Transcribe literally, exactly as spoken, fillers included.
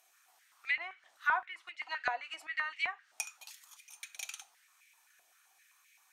मैंने half tea spoon जितना garlic इसमें डाल दिया।